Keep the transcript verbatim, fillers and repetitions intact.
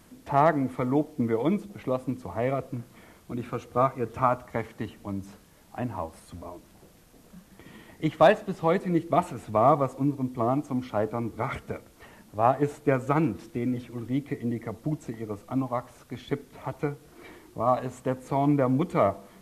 Tagen verlobten wir uns, beschlossen zu heiraten, und ich versprach ihr tatkräftig, uns ein Haus zu bauen. Ich weiß bis heute nicht, was es war, was unseren Plan zum Scheitern brachte. War es der Sand, den ich Ulrike in die Kapuze ihres Anoraks geschippt hatte? War es der Zorn der Mutter,